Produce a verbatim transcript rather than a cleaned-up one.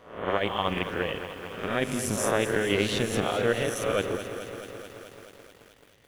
right on the grid. There might be some slight variations in other hits, but